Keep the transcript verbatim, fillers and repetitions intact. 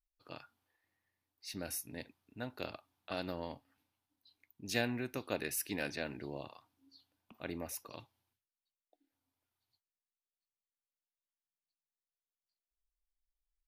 とかしますね。なんか、あの、ジャンルとかで好きなジャンルはありますか？